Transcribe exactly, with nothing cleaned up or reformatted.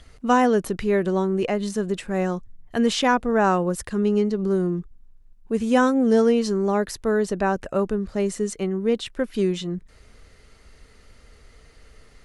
Violets appeared along the edges of the trail, and the chaparral was coming into bloom, with young lilies and larkspurs about the open places in rich profusion.